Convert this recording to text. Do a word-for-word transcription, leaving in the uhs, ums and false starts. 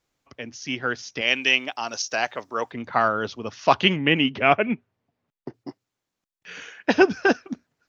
and see her standing on a stack of broken cars with a fucking minigun. And then